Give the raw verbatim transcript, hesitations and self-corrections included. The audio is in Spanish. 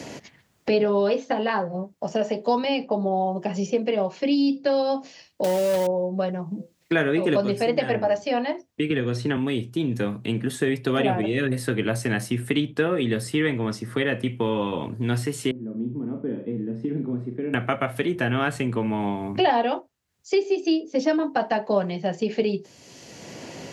pero es salado, o sea, se come como casi siempre o frito, o bueno, claro, vi que o con cocinan, diferentes preparaciones. Vi que lo cocinan muy distinto, e incluso he visto varios claro. videos de eso que lo hacen así frito y lo sirven como si fuera tipo, no sé si es lo mismo, ¿no? Pero eh, lo sirven como si fuera una papa frita, ¿no? Hacen como... Claro, sí, sí, sí, se llaman patacones, así fritos.